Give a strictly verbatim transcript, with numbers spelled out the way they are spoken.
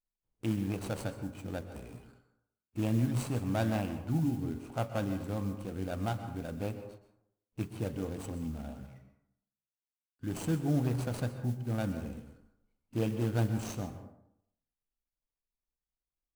et il versa sa coupe sur la terre. Et un ulcère malin et douloureux frappa les hommes qui avaient la marque de la bête et qui adoraient son image. Le second versa sa coupe dans la mer, et elle devint du sang.